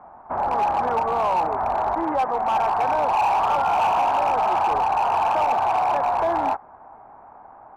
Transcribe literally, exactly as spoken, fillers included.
no Milão, dia no Maracanã, ao